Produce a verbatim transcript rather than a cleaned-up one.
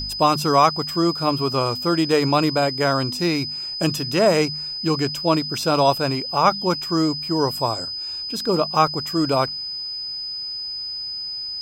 Sponsor AquaTrue comes with a thirty-day money-back guarantee, and today you'll get twenty percent off any AquaTrue purifier. Just go to aqua true dot com.